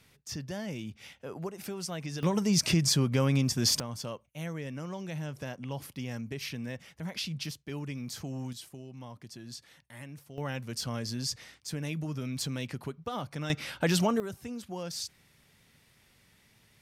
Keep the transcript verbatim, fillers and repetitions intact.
Today, uh, what it feels like is a lot of these kids who are going into the startup area no longer have that lofty ambition. They're, they're actually just building tools for marketers and for advertisers to enable them to make a quick buck. And I, I just wonder if things were